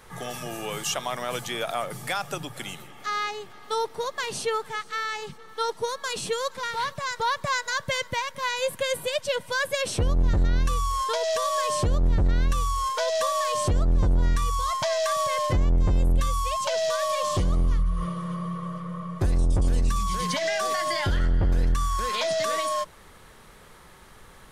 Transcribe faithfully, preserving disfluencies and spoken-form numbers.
Como chamaram ela de a gata do crime. Ai, no cu machuca, ai, no cu machuca. Bota, bota na pepeca, esqueci de fazer chuca. Ai, no cu machuca, ai, no cu machuca. Vai, bota na pepeca, esqueci de fazer chuca. D J Pergunta Zé, ó.